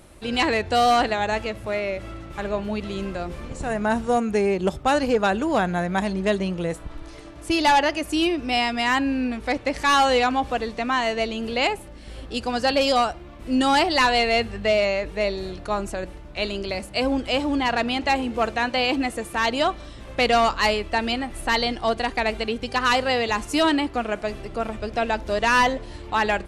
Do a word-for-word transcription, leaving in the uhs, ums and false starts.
Líneas de todos, la verdad que fue algo muy lindo. Es además donde los padres evalúan además el nivel de inglés. Sí, la verdad que sí, me, me han festejado, digamos, por el tema de, del inglés. Y como yo le digo, no es la vedette de, del concert el inglés. Es, un, es una herramienta, es importante, es necesario, pero hay, también salen otras características. Hay revelaciones con, respect, con respecto a lo actoral o a lo